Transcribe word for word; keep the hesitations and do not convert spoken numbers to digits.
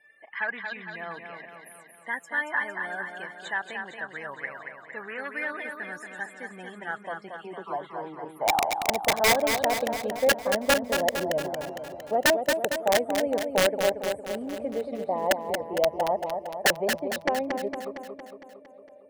How did you know gifts? That's why I love gift shopping with The RealReal. The RealReal is the most trusted name in authenticated luxury resale. And it's a holiday shopping secret I'm going to let you in on. Whether it's a surprisingly affordable pristine condition bag for your B F F, a vintage find that's